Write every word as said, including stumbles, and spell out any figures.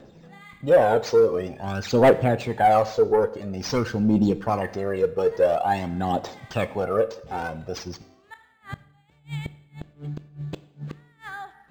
Yeah, absolutely. Uh, so like Patrick, I also work in the social media product area, but uh, I am not tech literate. Um, this is